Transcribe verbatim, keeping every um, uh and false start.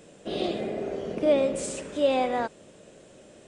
Good Skittle.